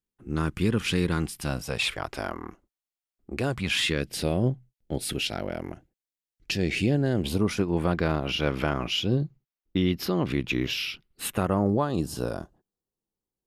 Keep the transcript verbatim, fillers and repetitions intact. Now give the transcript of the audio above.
Na pierwszej randce ze światem. Gapisz się, co? Usłyszałem. Czy hienę wzruszy uwaga, że węszy? I co widzisz? Starą łajzę.